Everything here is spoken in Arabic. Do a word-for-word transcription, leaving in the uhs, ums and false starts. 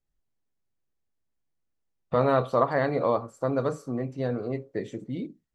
فانا بصراحه يعني اه هستنى بس ان انت يعني ايه تشوفيه